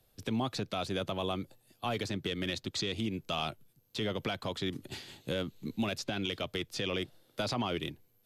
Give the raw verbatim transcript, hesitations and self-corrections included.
sitten maksetaan sitä tavallaan aikaisempien menestyksien hintaa. Chicago Blackhawksin monet Stanley Cupit, siellä oli tämä sama ydin.